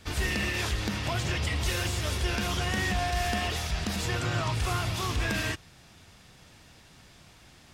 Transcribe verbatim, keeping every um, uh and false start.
Proche de quelque chose de réel, je veux enfin prouver.